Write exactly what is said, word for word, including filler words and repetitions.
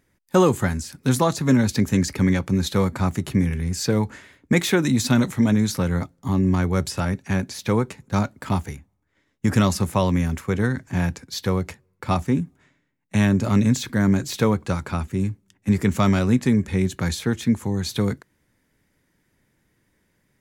Hello, friends. There's lots of interesting things coming up in the Stoic Coffee community, so make sure that you sign up for my newsletter on my website at stoic dot coffee. You can also follow me on Twitter at stoic coffee and on Instagram at stoic dot coffee, and you can find my LinkedIn page by searching for Stoic